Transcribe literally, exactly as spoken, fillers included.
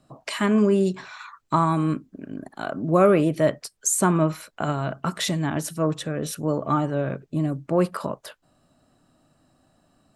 Can we um, uh, worry that some of uh, Akşener's voters will either, you know, boycott